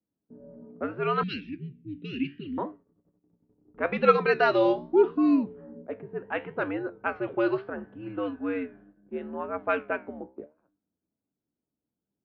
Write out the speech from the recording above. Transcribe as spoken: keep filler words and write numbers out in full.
¿Vas a hacer una madre? ¿No? Capítulo completado. Uh-huh. Hay que hacer, hay que también hacer juegos tranquilos, güey. Que no haga falta como que